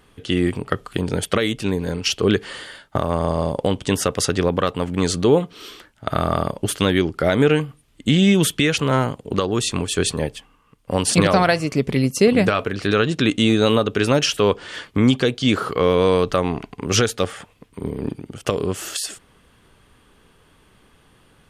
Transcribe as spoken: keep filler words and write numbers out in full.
такие, как, я не знаю, строительные, наверное, что ли. Он птенца посадил обратно в гнездо, установил камеры, и успешно удалось ему все снять. Он снял... И потом родители прилетели? Да, прилетели родители, и надо признать, что никаких там жестов в